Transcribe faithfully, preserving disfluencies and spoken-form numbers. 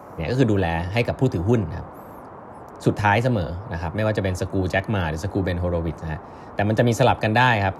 เนี่ยก็คือดูแลให้กับผู้ถือหุ้นนะครับสุดท้ายเสมอนะครับไม่ว่าจะเป็นสกูแจ็คหม่าหรือสกูเบนโฮโรวิชนะฮะแต่มันจะมีสลับกันได้ครับ